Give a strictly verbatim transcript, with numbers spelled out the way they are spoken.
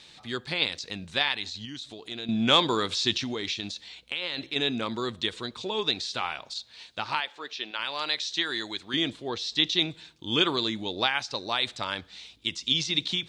your pants, and that is useful in a number of situations and in a number of different clothing styles. The high-friction nylon exterior with reinforced stitching literally will last a lifetime. It's easy to keep